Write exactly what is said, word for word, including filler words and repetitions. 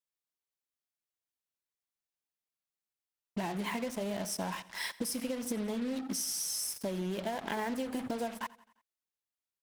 لأ، دي حاجة سيئة الصراحة. بُصّي، فكرة الناني السيئة أنا عندي وجهة نظر في ح